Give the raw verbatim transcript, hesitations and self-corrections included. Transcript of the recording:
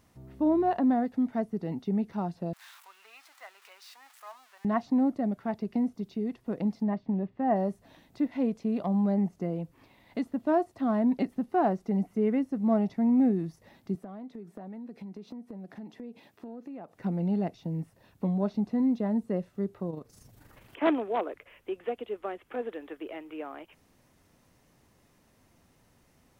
Former American President Jimmy Carter will lead a delegation from the National Democratic Institute for International Affairs to Haiti on Wednesday. It's the first time, it's the first in a series of monitoring moves designed to examine the conditions in the country for the upcoming elections. From Washington, Jan Ziff reports. Ken Wallach, the Executive Vice President of the N D I,